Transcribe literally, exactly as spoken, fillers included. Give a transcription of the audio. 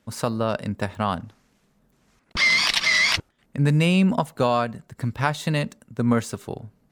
Musalla in Tehran. In the name of God, the Compassionate, the Merciful.